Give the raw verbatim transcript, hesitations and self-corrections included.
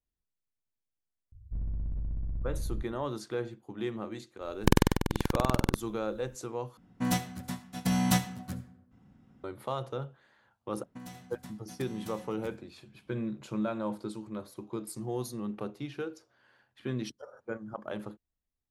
Weißt du, genau das gleiche Problem habe ich gerade. Ich war sogar letzte Woche mit meinem Vater, was passiert und ich war voll happy. Ich, ich bin schon lange auf der Suche nach so kurzen Hosen und ein paar T-Shirts. Ich bin in die Stadt gegangen, habe einfach